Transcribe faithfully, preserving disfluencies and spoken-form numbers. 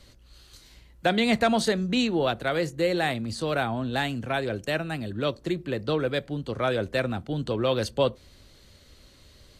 También estamos en vivo a través de la emisora online Radio Alterna en el blog doble u doble u doble u punto radio alterna punto blogspot